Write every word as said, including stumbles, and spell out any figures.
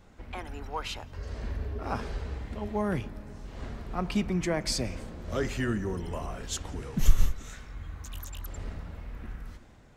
Enemy warship. Ah, don't worry. I'm keeping Drax safe. I hear your lies, Quill.